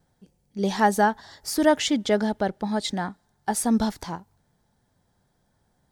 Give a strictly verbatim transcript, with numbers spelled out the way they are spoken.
लिहाजा सुरक्षित जगह पर पहुंचना असंभव था।